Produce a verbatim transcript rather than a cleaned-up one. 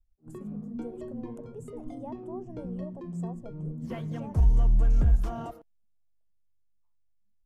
Кстати, девушка на нее подписана, и я тоже на нее подписался. Я ем головы назад.